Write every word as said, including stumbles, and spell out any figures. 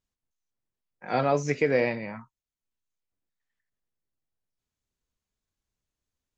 انا قصدي كده يعني.